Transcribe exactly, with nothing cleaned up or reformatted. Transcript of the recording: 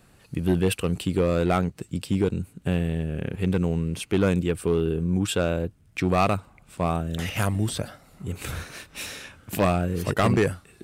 Vi ved, at Vestrøm kigger langt i kikkerten. Øh, henter nogle spillere ind. De har fået Musa Juvada fra... Øh, Herr Musa. Jamen, fra, fra Gambia.